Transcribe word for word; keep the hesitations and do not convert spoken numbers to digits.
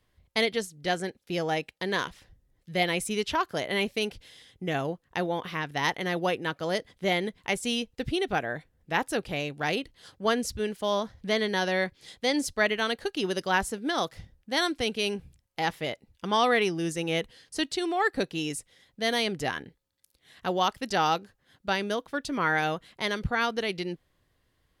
and it just doesn't feel like enough. Then I see the chocolate and I think, no, I won't have that. And I white knuckle it. Then I see the peanut butter. That's okay, right? One spoonful, then another, then spread it on a cookie with a glass of milk. Then I'm thinking, F it. I'm already losing it. So two more cookies. Then I am done. I walk the dog, buy milk for tomorrow, and I'm proud that I didn't